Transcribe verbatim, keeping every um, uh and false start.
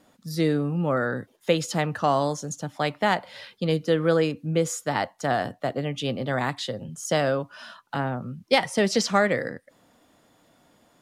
Zoom or FaceTime calls and stuff like that, you know, to really miss that uh, that energy and interaction. So, um, yeah, so it's just harder.